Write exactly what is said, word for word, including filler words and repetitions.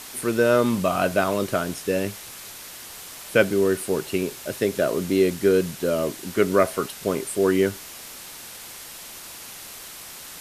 for them by Valentine's Day, February fourteenth. I think that would be a good, uh, good reference point for you.